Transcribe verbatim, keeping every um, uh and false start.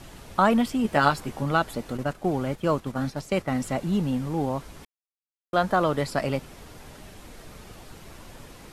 Aina siitä asti, kun lapset olivat kuulleet joutuvansa setänsä Jimin luo, taloudessa elettiin